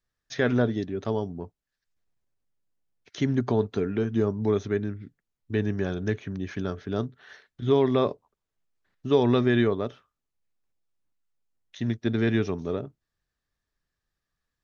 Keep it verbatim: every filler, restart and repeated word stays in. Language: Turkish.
askerler geliyor, tamam mı? Kimlik kontrolü diyorum, burası benim benim yani, ne kimliği filan filan. Zorla zorla veriyorlar. Kimlikleri veriyoruz onlara.